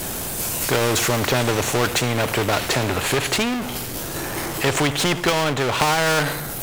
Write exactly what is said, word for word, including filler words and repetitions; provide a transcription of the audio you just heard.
goes from ten to the fourteen up to about ten to the fifteen. If we keep going to higher